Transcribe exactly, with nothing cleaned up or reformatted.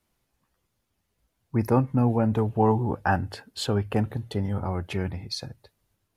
"We don't know when the war will end, so we can continue our journey," he said.